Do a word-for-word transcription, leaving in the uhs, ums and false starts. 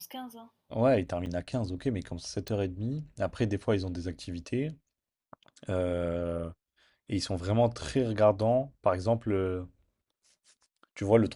quinze ans. Ouais, ils terminent à quinze, ok, mais ils commencent à sept heures trente. Après, des fois, ils ont des activités. euh, et ils sont vraiment très regardants. Par exemple, euh, tu vois, le